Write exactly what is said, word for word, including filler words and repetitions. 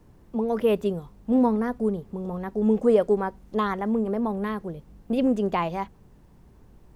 มึงโอเคจริงเหรอมึงมองหน้ากูนี่มึงมองหน้ากูมึงคุยกับกูมานานแล้วมึงยังไม่มองหน้ากูเลยนี่มึงจริงใจใช่